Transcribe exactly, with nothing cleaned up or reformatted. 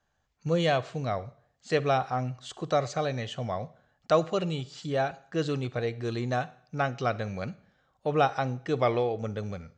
मैया फुङाव जेब्ला आं स्कुटार सालायनाय समाव दाउफोरनि खिया गोजौनिफ्राय गोलैना नांद्लादोंमोन अब्ला आं गोबाल' मोनदोंमोन।